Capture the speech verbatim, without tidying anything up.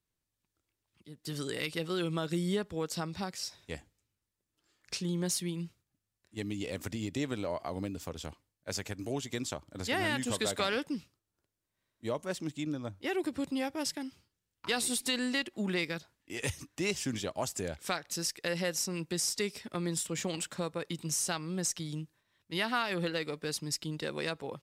Ja, det ved jeg ikke. Jeg ved jo, at Maria bruger Tampax. Ja. Klimasvin. Jamen ja, fordi det er vel argumentet for det så. Altså, kan den bruges igen så? Eller skal ja, ja, du skal skolde den. I opvaskemaskinen, eller? Ja, du kan putte den i opvaskeren. Jeg synes, det er lidt ulækkert. Ja, det synes jeg også, det er. Faktisk, at have sådan bestik og menstruationskopper i den samme maskine. Men jeg har jo heller ikke opvaskemaskine der, hvor jeg bor.